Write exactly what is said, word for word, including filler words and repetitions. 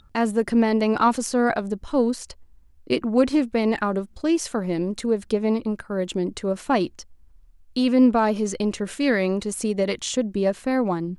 As the commanding officer of the post, it would have been out of place for him to have given encouragement to a fight, even by his interfering to see that it should be a fair one.